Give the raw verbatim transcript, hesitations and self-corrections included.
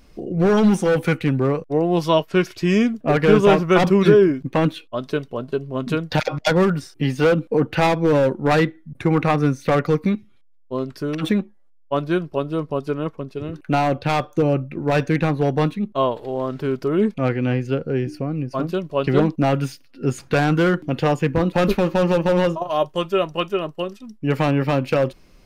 We're almost all fifteen, bro. We're almost all fifteen? Okay, it feels like it's been two days. Punch. Punching, punching, punching. Tap backwards, he said. Or tap uh, right two more times and start clicking. One, two. Punching. Punching, punching, punching her, punching her. Now tap the right three times while punching. Oh, one, two, three. Okay, now he's uh, he's fine. He's punching, fine. punching. Keep going. Now just uh, stand there until I say punch. Punch, punch, punch, punch, punch. Oh, I'm punching, I'm punching, I'm punching. You're fine, you're fine, child.